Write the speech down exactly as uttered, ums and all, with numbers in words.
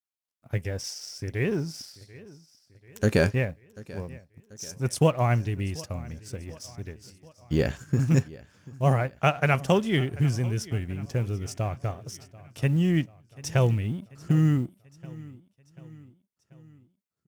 I guess it is. It is. It is. Okay. Yeah. Okay. Well, yeah. Okay. That's what IMDb is telling me. So yes, it is. Yeah. Yeah. All right. Uh, and I've told you who's in this movie in terms of the star cast. Can you tell me who